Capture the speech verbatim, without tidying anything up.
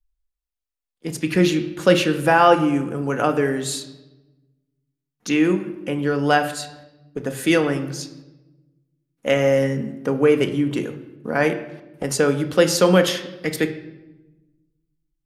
It's because you place your value in what others do, and you're left with the feelings and the way that you do, right? And so you place so much expectation